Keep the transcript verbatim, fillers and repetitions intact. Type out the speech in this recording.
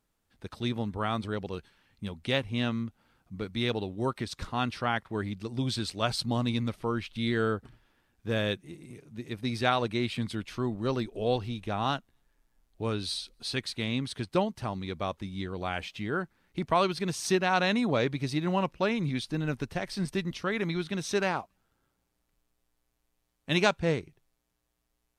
The Cleveland Browns are able to, you know, get him, but be able to work his contract where he loses less money in the first year. That if these allegations are true, really all he got was six games. Because don't tell me about the year last year. He probably was going to sit out anyway because he didn't want to play in Houston. And if the Texans didn't trade him, he was going to sit out. And he got paid.